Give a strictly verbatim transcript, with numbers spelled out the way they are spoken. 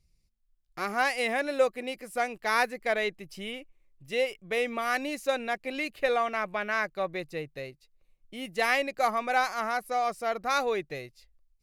अहाँ एहन लोकनिक सङ्ग काज करैत छी जे बेईमानीसँ नकली खेलौना बना कऽ बेचैत अछि, ई जानि कऽ हमरा अहाँसँ असरधा होइत अछि।